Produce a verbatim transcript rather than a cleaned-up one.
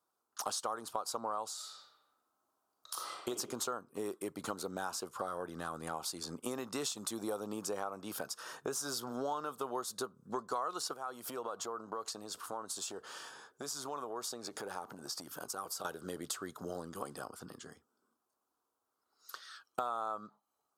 a starting spot somewhere else, it's a concern. It, it becomes a massive priority now in the offseason, in addition to the other needs they had on defense. This is one of the worst, regardless of how you feel about Jordan Brooks and his performance this year, this is one of the worst things that could have happened to this defense outside of maybe Tariq Woolen going down with an injury. Um,